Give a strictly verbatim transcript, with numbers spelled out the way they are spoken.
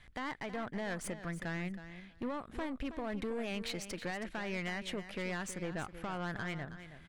That I don't know, said Brinkiron. You won't find people unduly anxious to gratify your natural curiosity about Fräulein Ina.